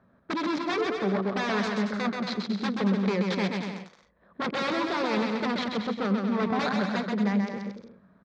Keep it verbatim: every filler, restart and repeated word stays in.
But it is wonderful what flowers can accomplish if you give them a fair chance. When Anne and Diana finished with the book, you will not have recognized it.